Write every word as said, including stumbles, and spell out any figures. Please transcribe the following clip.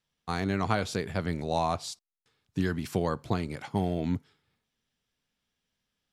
And Ohio State having lost the year before playing at home.